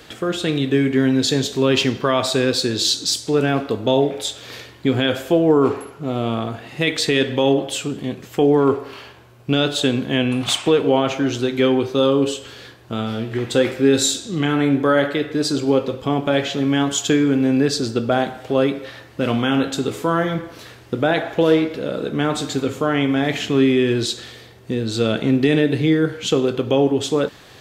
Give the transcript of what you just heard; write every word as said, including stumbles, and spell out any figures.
The first thing you do during this installation process is split out the bolts. You'll have four uh, hex head bolts and four nuts and, and split washers that go with those. Uh, you'll take this mounting bracket. This is what the pump actually mounts to, and then this is the back plate that'll mount it to the frame. The back plate uh, that mounts it to the frame actually is is uh, indented here so that the bolt will slide.